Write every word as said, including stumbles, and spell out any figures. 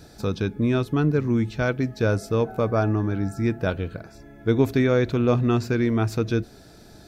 ساجد نیازمند رویکردی جذاب و برنامه‌ریزی دقیق است. به گفته آیت الله ناصری مساجد